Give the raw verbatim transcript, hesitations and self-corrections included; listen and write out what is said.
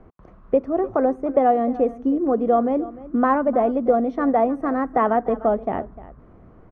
به طور خلاصه برایان چسکی مدیرعامل مرا به دلیل دانشم در این صنعت دعوت به کار کرد.